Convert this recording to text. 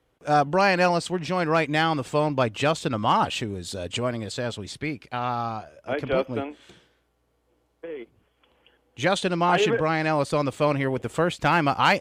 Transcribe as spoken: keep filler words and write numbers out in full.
Uh, Brian Ellis, we're joined right now on the phone by Justin Amash, who is uh, joining us as we speak. Uh, Hi, completely... Justin. Hey. Justin Amash and Brian Ellis on the phone here with the first time. I,